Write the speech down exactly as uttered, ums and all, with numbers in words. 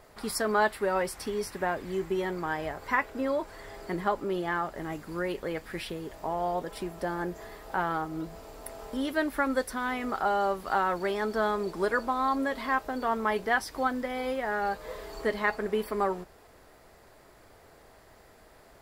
Thank you so much. We always teased about you being my uh, pack mule and helping me out, and I greatly appreciate all that you've done. Um, even from the time of a random glitter bomb that happened on my desk one day, uh, that happened to be from a